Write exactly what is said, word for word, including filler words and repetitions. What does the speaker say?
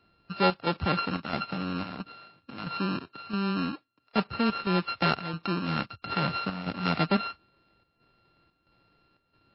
vocal person back and, uh, you know, he, he appreciates that I do not curse and whatever.